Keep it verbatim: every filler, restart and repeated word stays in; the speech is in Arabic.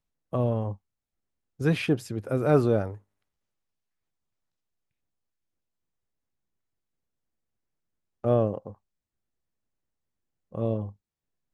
اه، زي الشيبسي بتقزقزه يعني. اه اه. اه